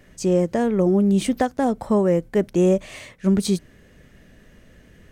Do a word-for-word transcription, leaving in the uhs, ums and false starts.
제다 롱 니슈 딱딱 코웨 급데 rumbuchi